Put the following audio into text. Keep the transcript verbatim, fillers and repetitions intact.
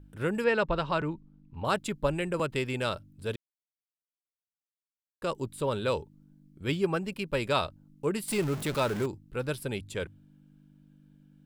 రెండువేల పదహారు మార్చి పన్నెండవ తేదీన జరిగిన ఈ ఉత్సవంలో వెయ్యి మందికి పైగా ఒడిస్సీ నృత్యకారులు ప్రదర్శన ఇచ్చారు.